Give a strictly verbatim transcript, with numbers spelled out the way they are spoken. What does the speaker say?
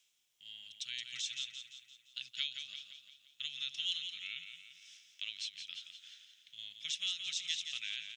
어, 저희 걸씨는 아직 배가 고프다. 여러분의 더 많은 글을 바라고 있습니다. 어, 걸씨만 걸신 게시판에